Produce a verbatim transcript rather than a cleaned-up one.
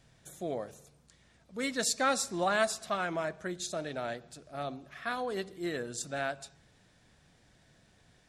Fourth, we discussed last time I preached Sunday night um, how it is that